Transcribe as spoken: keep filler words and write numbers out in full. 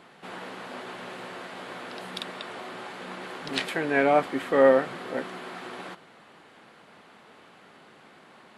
Let me turn that off before our